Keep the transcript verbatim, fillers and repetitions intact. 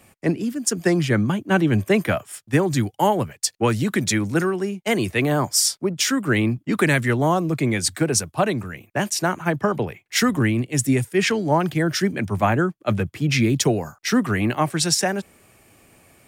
and even some things you might not even think of. They'll do all of it, while you can do literally anything else. With TruGreen, you can have your lawn looking as good as a putting green. That's not hyperbole. TruGreen is the official lawn care treatment provider of the P G A Tour. TruGreen offers a sanitary...